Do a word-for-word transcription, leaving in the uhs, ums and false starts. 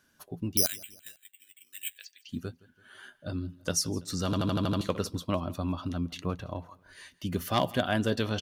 gucken, die eigene Activity, die Menschperspektive, ähm, das so zusammen, ich glaube, das muss man auch einfach machen, damit die Leute auch die Gefahr auf der einen Seite verstehen,